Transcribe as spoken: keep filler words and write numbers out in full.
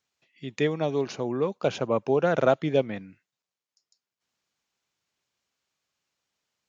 I té una dolça olor que s'evapora ràpidament.